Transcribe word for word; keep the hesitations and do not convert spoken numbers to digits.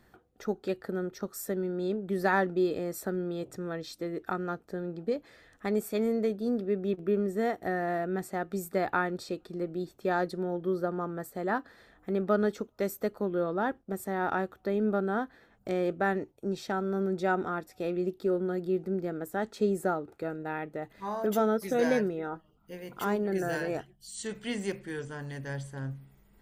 çok yakınım, çok samimiyim. Güzel bir e, samimiyetim var işte anlattığım gibi. Hani senin dediğin gibi birbirimize e, mesela biz de aynı şekilde bir ihtiyacım olduğu zaman mesela hani bana çok destek oluyorlar. Mesela Aykut dayım bana e, ben nişanlanacağım artık evlilik yoluna girdim diye mesela çeyiz alıp gönderdi. Aa, Ve bana çok güzel. söylemiyor. Evet, çok Aynen güzel. öyle. Sürpriz yapıyor zannedersen.